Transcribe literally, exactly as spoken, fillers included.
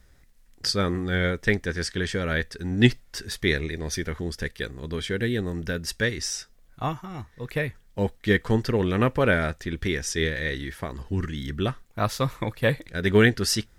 Sen eh, tänkte jag att jag skulle köra ett nytt spel inom citationstecken. Och då körde jag igenom Dead Space. Aha, okej. Okay. Och eh, kontrollerna på det till P C är ju fan horribla. Alltså, okej. Okay. Ja, det går inte att sikta